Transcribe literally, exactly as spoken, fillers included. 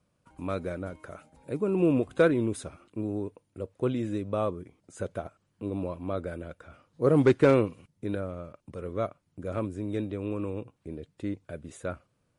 maganaka ai gon mu Muktar Inusa ngo la kolize babu sata ngo mo maganaka waran bai kan ina barba ga hamzin yande wono ina ti abisa